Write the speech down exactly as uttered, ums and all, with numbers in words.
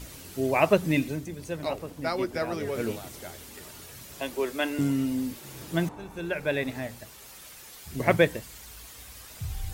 وعطتني ريزنت ايفل سبعة عطتني that was that really was the last guy نقول من من ثلث اللعبه لنهايتها وحبيته